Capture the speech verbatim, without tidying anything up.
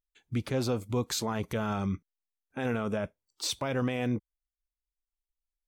because of books like, um, I don't know, that Spider-Man